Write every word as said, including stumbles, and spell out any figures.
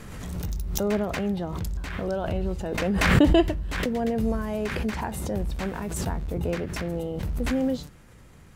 A little angel. A little angel token. One of my contestants from X Factor gave it to me. His name is